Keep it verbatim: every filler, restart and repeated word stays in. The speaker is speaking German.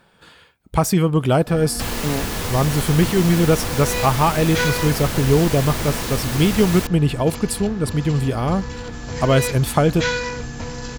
passiver Begleiter ist, äh, waren sie für mich irgendwie so das, das Aha-Erlebnis, wo ich sagte, jo, da macht das, das Medium wird mir nicht aufgezwungen, das Medium V R, aber es entfaltet